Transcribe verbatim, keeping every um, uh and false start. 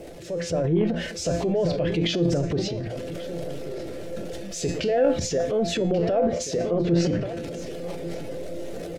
Une fois que ça arrive, ça commence par quelque chose d'impossible. C'est clair, c'est insurmontable, c'est impossible.